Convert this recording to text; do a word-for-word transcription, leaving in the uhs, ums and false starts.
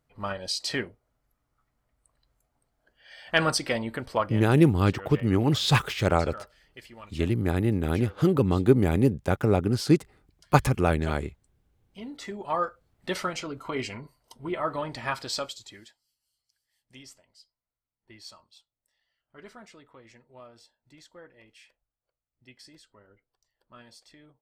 minus two. And once again, you can plug in. میانہِ ماجہِ کھوت میون سخ شرارت ییٚلہِ میانہِ نانہِ ہنگہٕ منگہٕ میانہِ دکہٕ لگنہٕ سۭتۍ پتھر لاینہِ آیہِ. Into our differential equation, we are going to have to substitute these things, these sums. Our differential equation was d squared h dc squared minus two